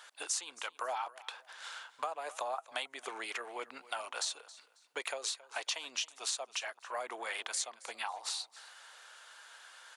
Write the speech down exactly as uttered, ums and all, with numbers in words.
It seemed abrupt, but I thought maybe the reader wouldn't notice it, because I changed the subject right away to something else.